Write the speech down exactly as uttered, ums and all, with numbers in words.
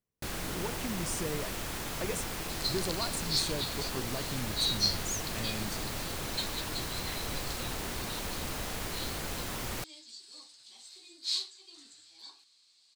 What can you say? I guess there's a lot to be said for, for liking your teammates, and